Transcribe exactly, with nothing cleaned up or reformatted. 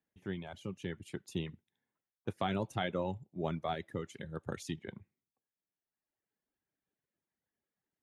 three national championship team. The final title won by Coach Ara Parseghian.